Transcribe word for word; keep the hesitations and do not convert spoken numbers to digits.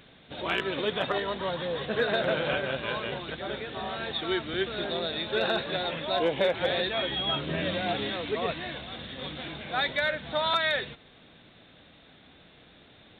Why did we leave that very under idea? Should we move to none of these guys? Don't go to tired!